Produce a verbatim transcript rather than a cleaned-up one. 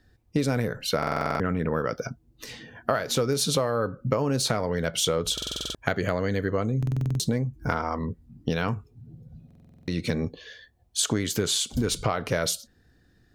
He's not here, so we don't need to worry about that. All right, so this is our bonus Halloween episodes. Happy Halloween, everybody listening. Um, you know, you can squeeze this this podcast